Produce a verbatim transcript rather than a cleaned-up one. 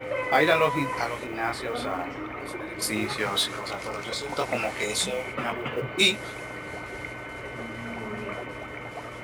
a ir a los, a los gimnasios, a los ejercicios y cosas, pero yo siento como que eso me aburre. Y